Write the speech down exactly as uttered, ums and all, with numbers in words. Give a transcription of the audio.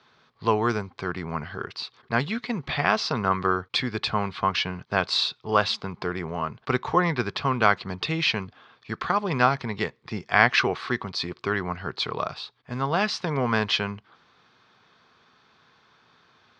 lower than thirty-one hertz. Now you can pass a number to the tone function that's less than thirty-one, but according to the tone documentation, you're probably not going to get the actual frequency of thirty-one hertz or less. And the last thing we'll mention